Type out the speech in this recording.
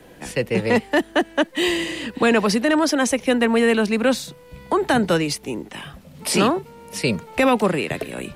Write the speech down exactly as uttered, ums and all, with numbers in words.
Se te ve. Bueno, pues sí tenemos una sección del Muelle de los Libros un tanto distinta, ¿no? Sí, sí. ¿Qué va a ocurrir aquí hoy?